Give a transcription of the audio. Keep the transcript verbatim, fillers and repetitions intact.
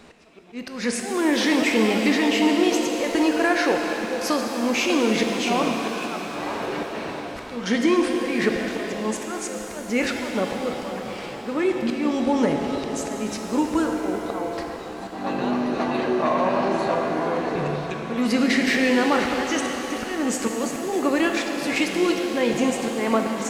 И то же самое женщине. Две женщины вместе – это нехорошо. Создан мужчину и женщину. В тот же день в Париже прошла демонстрация в поддержку однополых пар. Говорит Гийом Боне, представитель группы All Out. Люди, вышедшие на марш протеста против равенства, в основном говорят, что существует одна единственная модель